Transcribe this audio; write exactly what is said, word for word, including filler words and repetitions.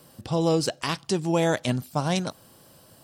Polo's activewear and fine